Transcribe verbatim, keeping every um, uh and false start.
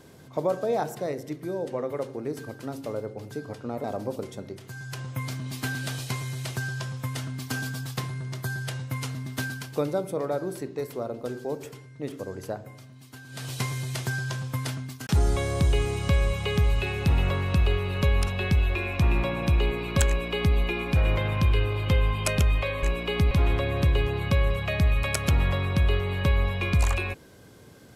खबर पाई आस्का एसडीपीओ और बड़गड़ पुलिस घटनास्थल में पहुंची घटनार आरंभ कर। Ganjam सोरडारू Sitesh वारंक report, news for Odisha.